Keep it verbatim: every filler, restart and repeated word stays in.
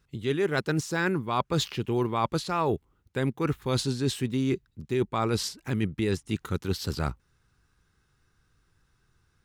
ییٚلہِ رتن سین واپس چتور واپس آو، تٔمۍ کوٚر فٲصلہٕ زِ سُہ دِیہِ دیوپالس امہِ بے عزتی خٲطرٕ سزا۔